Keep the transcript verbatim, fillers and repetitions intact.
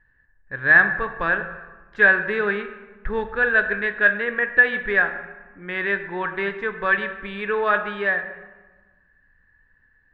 Ramp पर चलदे होई ठोकर लगने कन्नै में ढई पिया। मेरे गोडे च बड़ी पीड़ होआ दी है।